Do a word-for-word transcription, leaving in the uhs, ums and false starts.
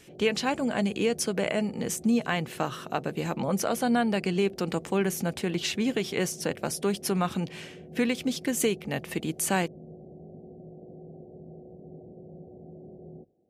Die Entscheidung, eine Ehe zu beenden, ist nie einfach, aber wir haben uns auseinandergelebt und obwohl es natürlich schwierig ist, so etwas durchzumachen, fühle ich mich gesegnet für die Zeit,